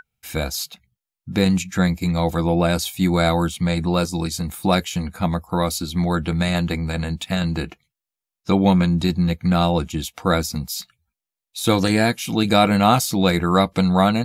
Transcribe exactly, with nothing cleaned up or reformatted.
Fest. Binge drinking over the last few hours made Leslie's inflection come across as more demanding than intended. The woman didn't acknowledge his presence. "So they actually got an oscillator up and running?"